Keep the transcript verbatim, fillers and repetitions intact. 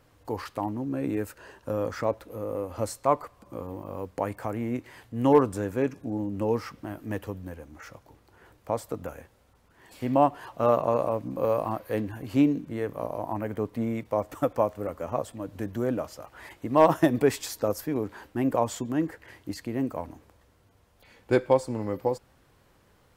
կոշտանում է եւ շատ հստակ պայքարի նոր ձևեր ու նոր մեթոդներ է մշակում։ Փաստը դա է։ Հիմա այն հին եւ անեկդոտի պատվիրակը, հա, ասում է դե դու էլ ասա։ Հիմա այնպես չստացվի, որ մենք ասում ենք, իսկ իրենք անում։ Դե փաստը մնում է փաստ